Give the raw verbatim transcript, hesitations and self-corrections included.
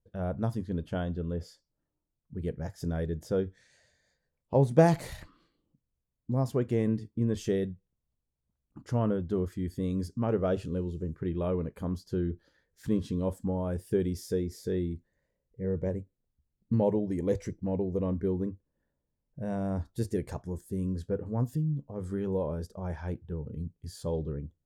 Uh, nothing's going to change unless we get vaccinated. So I was back last weekend in the shed trying to do a few things. Motivation levels have been pretty low when it comes to finishing off my thirty c c aerobatic model, the electric model that I'm building. Uh, just did a couple of things, but one thing I've realised I hate doing is soldering.